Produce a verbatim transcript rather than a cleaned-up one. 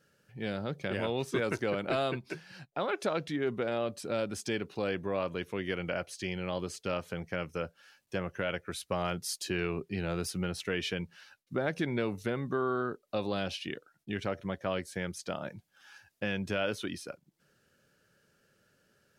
Yeah. Okay. Yeah. Well, we'll see how it's going. Um, I want to talk to you about uh, the state of play broadly before we get into Epstein and all this stuff and kind of the Democratic response to, you know, this administration. Back in November of last year, you were talking to my colleague, Sam Stein, and uh, that's what you said.